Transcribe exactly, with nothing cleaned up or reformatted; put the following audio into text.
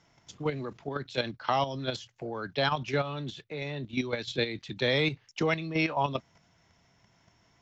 Wing reports and columnist for Dow Jones and U S A Today. Joining me on the